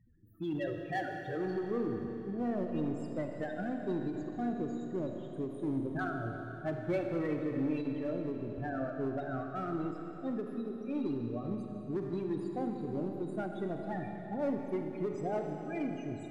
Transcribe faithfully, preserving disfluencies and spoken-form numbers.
Female character in the room. Well, Inspector, I think it's quite a stretch to assume that I, a decorated major with the power over our armies and a few alien ones, would be responsible for such an attack. I think it's outrageous.